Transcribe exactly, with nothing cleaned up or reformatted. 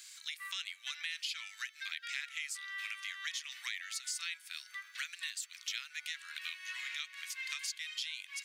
Funny one-man show written by Pat Hazel, one of the original writers of Seinfeld. Reminisce with John McGivern about growing up with tough-skinned jeans.